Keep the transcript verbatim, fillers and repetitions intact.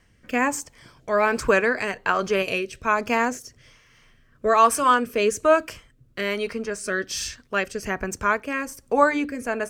or on Twitter at L J H Podcast. We're also on Facebook, and you can just search Life Just Happens Podcast, or you can send us